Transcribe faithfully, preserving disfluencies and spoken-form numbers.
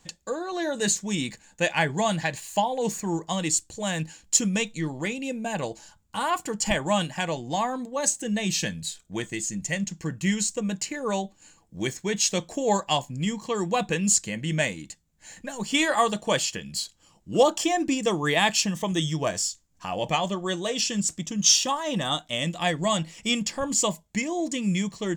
Earlier this week, that Iran had followed through on its plan to make uranium metal after Tehran had alarmed Western nations with its intent to produce the material with which the core of nuclear weapons can be made. Now, here are the questions. What can be the reaction from the U S? How about the relations between China and Iran in terms of building nuclear